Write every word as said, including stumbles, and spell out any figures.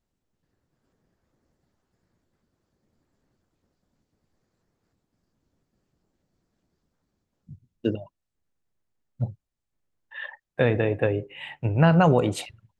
是的。对对对，嗯，那那我以前